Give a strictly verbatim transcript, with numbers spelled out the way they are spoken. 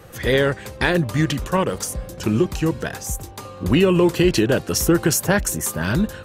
hair and beauty products to look your best. We are located at the Circus Taxi stand,